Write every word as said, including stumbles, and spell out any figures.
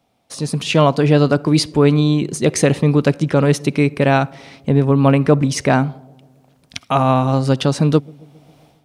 Vlastně jsem přišel na to, že je to takový spojení jak surfingu, tak té kanoistiky, která je mi od malinka blízká. A začal jsem to